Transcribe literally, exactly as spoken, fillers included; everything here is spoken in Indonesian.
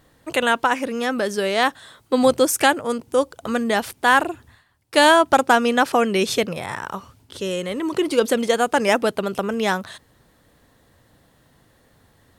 kenapa akhirnya Mbak Zoya memutuskan untuk mendaftar ke Pertamina Foundation ya. Oke, nah ini mungkin juga bisa menjadi catatan ya buat teman-teman yang